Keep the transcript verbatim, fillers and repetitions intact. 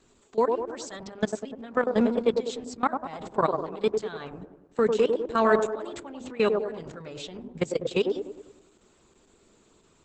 forty percent on the Sleep Number limited edition smart bed for a limited time. For J D Power twenty twenty-three award information, visit J D